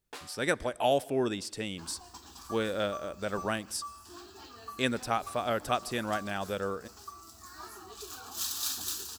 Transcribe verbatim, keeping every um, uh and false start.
So they got to play all four of these teams with, uh, that are ranked in the top five, or top ten right now that are